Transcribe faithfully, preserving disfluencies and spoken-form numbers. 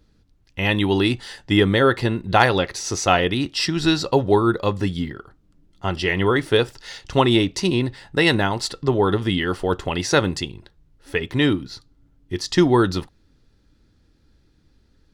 Annually, the American Dialect Society chooses a word of the year. On January fifth, twenty eighteen, they announced the word of the year for twenty seventeen, fake news. It's two words of